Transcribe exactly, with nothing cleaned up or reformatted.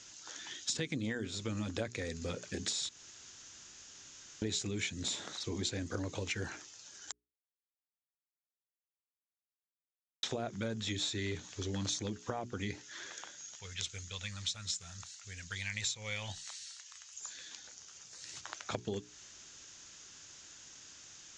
It's taken years. It's been a decade, but it's solutions. That's what we say in permaculture. Flat beds you see was a once sloped property. We've just been building them since then. We didn't bring in any soil. A couple of